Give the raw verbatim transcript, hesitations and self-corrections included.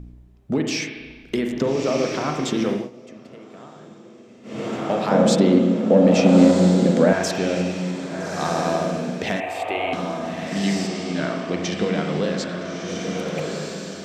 Which, if those other conferences are willing to take on Ohio State or Michigan, Nebraska, uh, Penn State, you, you know, like just go down the list.